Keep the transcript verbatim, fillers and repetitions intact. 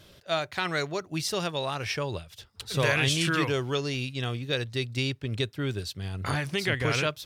uh, Conrad, what we still have a lot of show left. So I need true. you to really, you know, you got to dig deep and get through this, man. I think Some I got push-ups,